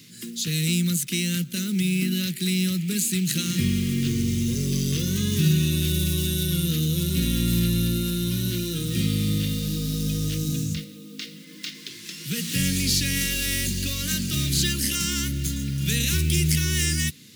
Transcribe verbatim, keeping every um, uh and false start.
שהיא מזכירה תמיד רק להיות בשמחה. ותן לי שאלה את כל הטוב שלך, ורק איתך